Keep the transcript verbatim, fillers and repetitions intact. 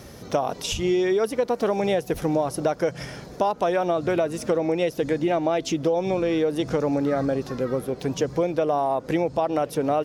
Și eu zic că toată România este frumoasă. Dacă Papa Ioan al doilea a zis că România este grădina Maicii Domnului, eu zic că România merită de văzut, începând de la primul parc național.